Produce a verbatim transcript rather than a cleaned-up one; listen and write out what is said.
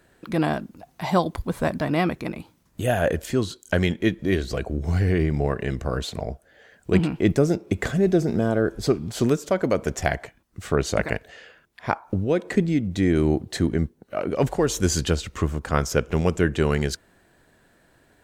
going to help with that dynamic any. Yeah, it feels, I mean, it is like way more impersonal. Like mm-hmm. it doesn't, it kind of doesn't matter. So, so let's talk about the tech for a second. Okay. How, what could you do to, of course, this is just a proof of concept. And what they're doing is